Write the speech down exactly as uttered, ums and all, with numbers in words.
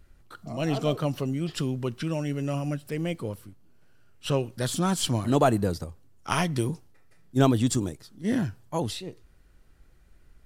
money's going to come from YouTube, but you don't even know how much they make off you. So that's not smart. Nobody does, though. I do. You know how much YouTube makes? Yeah. Oh, shit.